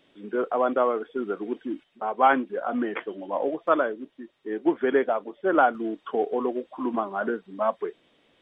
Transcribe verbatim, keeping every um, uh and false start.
into abantu ababesenzela ukuthi babanje amehlo ngoba okusalayo ukuthi kuvele kakuselalutho olokukhuluma ngalo eZimbabwe